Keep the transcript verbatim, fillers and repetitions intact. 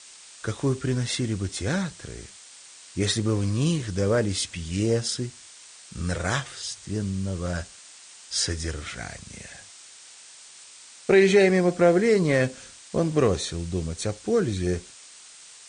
какую приносили бы театры, если бы в них давались пьесы нравственного содержания. Проезжая мимо правления, он бросил думать о пользе